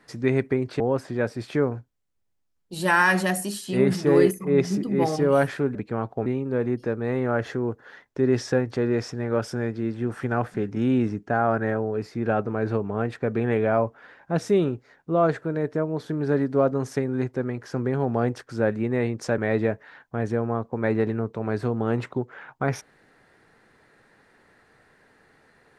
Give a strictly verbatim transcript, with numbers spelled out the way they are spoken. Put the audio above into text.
Se de repente você já assistiu? Já, já assisti os Esse, dois, são esse, muito esse eu bons. acho que é uma lindo ali também. Eu acho interessante ali esse negócio, né, de, de um final feliz e tal, né? o- Esse lado mais romântico é bem legal. Assim, lógico, né? Tem alguns filmes ali do Adam Sandler também que são bem românticos ali, né? A gente sabe média, mas é uma comédia ali no tom mais romântico. Mas